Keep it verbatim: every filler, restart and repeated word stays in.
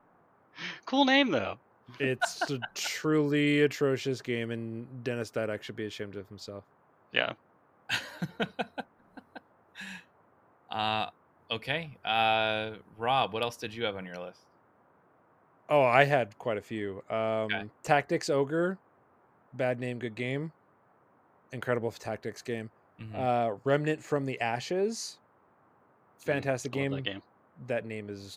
Cool name, though. It's a truly atrocious game, and Dennis Didak should be ashamed of himself. Yeah. uh, okay. Uh, Rob, what else did you have on your list? Oh, I had quite a few. Um, okay. Tactics Ogre, bad name, good game. Incredible tactics game. Mm-hmm. Uh, Remnant from the Ashes, fantastic game. That game. That name is